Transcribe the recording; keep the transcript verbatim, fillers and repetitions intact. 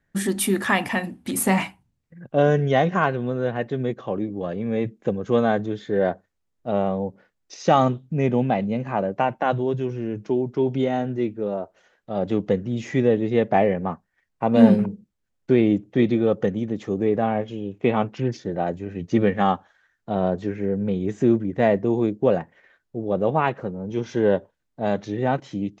就是去看一看比赛。呃，年卡什么的还真没考虑过，因为怎么说呢，就是，呃，像那种买年卡的大大多就是周周边这个，呃，就本地区的这些白人嘛，他嗯。们对对这个本地的球队当然是非常支持的，就是基本上，呃，就是每一次有比赛都会过来。我的话可能就是，呃，只是想体